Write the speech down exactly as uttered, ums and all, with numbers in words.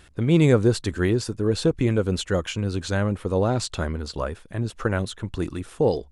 The meaning of this decree is that the recipient of instruction is examined for the last time in his life and is pronounced completely full.